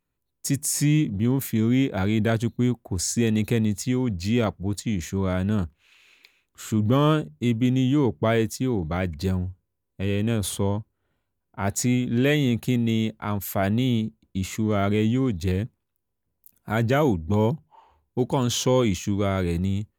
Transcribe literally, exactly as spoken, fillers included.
títí bí ó fi rí àrídájú pé kò sí ẹnikẹ́ni tí ó jí àpótí ìṣúra náà. Ṣùgbọ́n ebi ni yóò pa ẹ́ tí ò bá jẹun, ẹyẹ náà sọ. Àti lẹ́yìn kí ni àǹfààní ìṣúra rẹ yóò jẹ́? Ajá ò gbọ́, ó kàn ń ṣọ́ ìṣúra rẹ̀ ni.